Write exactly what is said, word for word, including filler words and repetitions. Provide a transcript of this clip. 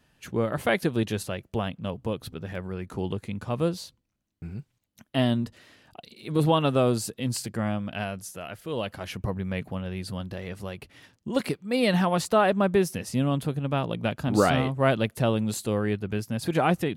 which were effectively just like blank notebooks, but they have really cool looking covers. Mm-hmm. And it was one of those Instagram ads that I feel like I should probably make one of these one day of like, look at me and how I started my business. You know what I'm talking about? Like that kind of right. stuff, right? Like telling the story of the business, which I think